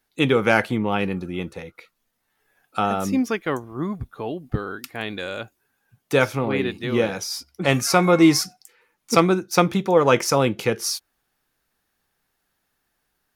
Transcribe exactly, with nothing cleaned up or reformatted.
into a vacuum line into the intake. Um, it seems like a Rube Goldberg kind of definitely way to do yes. it. And some of these, some of the, some people are like selling kits